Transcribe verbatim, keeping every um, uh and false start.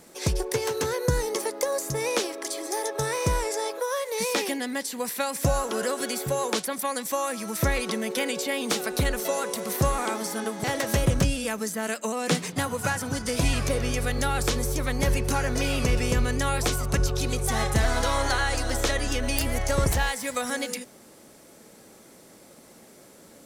You'll be on my mind if I don't sleep, but you light up my eyes like morning. The second I met you I fell forward, over these forwards I'm falling for you. Afraid to make any change if I can't afford to. Before I was under elevated me, I was out of order. Now we're rising with the heat. Baby, you're a narcissist, you're in every part of me. Maybe I'm a narcissist, but you keep me tied down. Don't lie, you been studying me with those eyes, you're a hundred degrees.